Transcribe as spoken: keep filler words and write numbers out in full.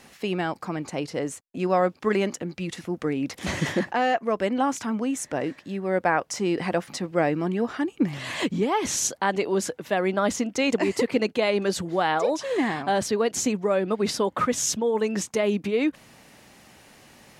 female commentators. You are a brilliant and beautiful breed. uh, Robin, last time we spoke, you were about to head off to Rome on your honeymoon. Yes, and it was very nice indeed. We took in a game as well. Did you now? Uh, so we went to see Roma. We saw Chris Smalling's debut.